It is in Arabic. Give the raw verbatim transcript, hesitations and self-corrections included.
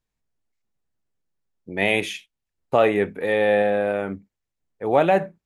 ماشي. طيب آه ولد